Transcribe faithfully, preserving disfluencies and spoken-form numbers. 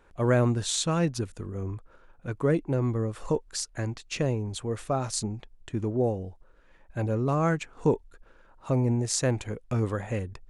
Around the sides of the room a great number of hooks and chains were fastened to the wall, and a large hook hung in the centre overhead.